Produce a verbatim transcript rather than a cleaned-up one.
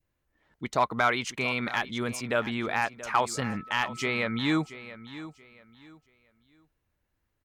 We talk about each game at U N C W, at Towson, and at J M U.